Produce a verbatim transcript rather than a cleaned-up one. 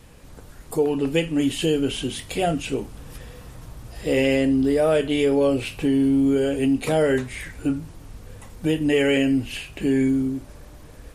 called the Veterinary Services Council, and the idea was to uh, encourage the veterinarians to